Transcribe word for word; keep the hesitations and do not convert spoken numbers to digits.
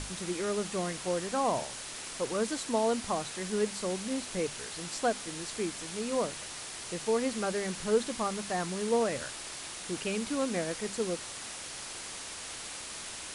to the Earl of Dorincourt at all, but was a small impostor who had sold newspapers and slept in the streets of New York before his mother imposed upon the family lawyer, who came to America to look